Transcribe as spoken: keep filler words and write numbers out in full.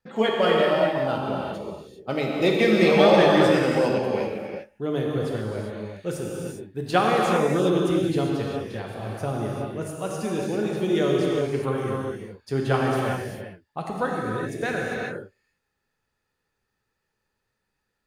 Quit by now, I'm not going to. I mean, they've given me all the reason in the world to quit. Real man quits right away. Listen, the Giants are a really good team to jump to, Jeff. I'm telling you. Let's let's do this. One of these videos is going to convert you to a Giants fan. I'll convert you to it. It's better.